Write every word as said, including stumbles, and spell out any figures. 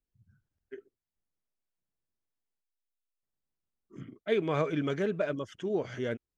أيوه، ما هو المجال بقى مفتوح يعني.